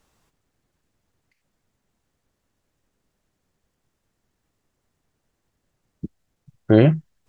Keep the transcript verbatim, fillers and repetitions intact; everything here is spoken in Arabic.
ايه.